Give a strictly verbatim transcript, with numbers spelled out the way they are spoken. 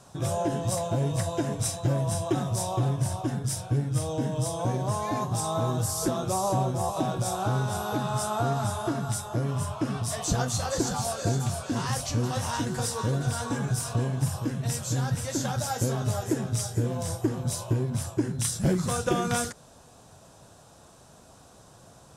السلام امشب شب شهادت هر کی میخواد هر کاری بکنه من نمیرسم امشب دیگه شب اساداته خدا